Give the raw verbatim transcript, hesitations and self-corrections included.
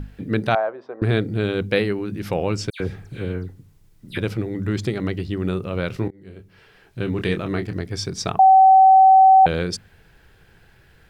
Men der er vi simpelthen øh, bagud i forhold til, øh, hvad er det for nogle løsninger, man kan hive ned, og hvad er det for nogle øh, modeller, man kan, man kan sætte sammen. Øh,